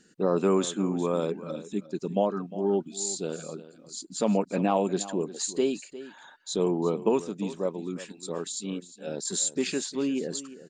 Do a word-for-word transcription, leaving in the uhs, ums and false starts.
There are those who uh, uh, think that the modern world is uh, somewhat analogous to a mistake. So uh, both of these revolutions are seen uh, suspiciously as